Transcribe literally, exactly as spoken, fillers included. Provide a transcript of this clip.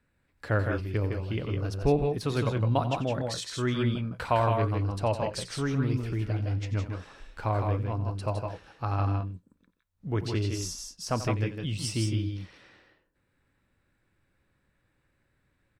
curvy feel like heel in this, but it's also got a much more extreme carving on the top, extremely three-dimensional carving on the top, um, which is something that you see